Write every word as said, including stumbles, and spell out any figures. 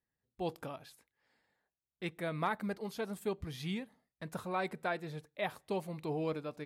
podcast. Ik uh, maak hem met ontzettend veel plezier en tegelijkertijd is het echt tof om te horen dat ik